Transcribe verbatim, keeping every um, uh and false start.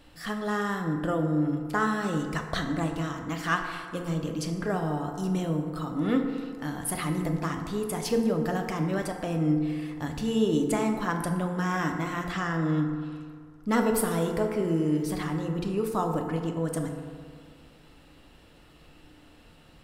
ข้างล่างตรงใต้กับผังรายการนะคะยังไงเดี๋ยวดิฉันรออีเมลของเอ่อสถานีต่างๆที่จะเชื่อมโยงกันแล้วกันไม่ว่าจะเป็นเอ่อที่แจ้งความจำนงมานะคะทางหน้าเว็บไซต์ก็คือสถานีวิทยุ Forward Radio จังหวัด